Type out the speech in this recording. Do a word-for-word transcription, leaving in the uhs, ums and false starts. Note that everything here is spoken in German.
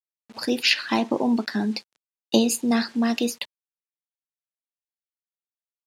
Briefschreiber unbekannt. Er ist nach Mg.